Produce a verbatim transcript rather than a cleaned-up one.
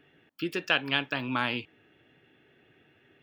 พี่จะจัดงานแต่งใหม่